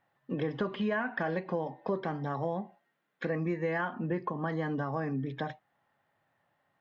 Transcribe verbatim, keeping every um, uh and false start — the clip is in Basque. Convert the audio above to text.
Geltokia kaleko kotan dago, trenbidea beheko mailan dagoen bitartean.